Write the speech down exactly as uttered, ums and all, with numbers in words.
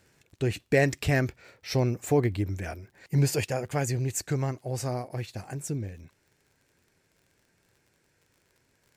durch Bandcamp schon vorgegeben werden. Ihr müsst euch da quasi um nichts kümmern, außer euch da anzumelden.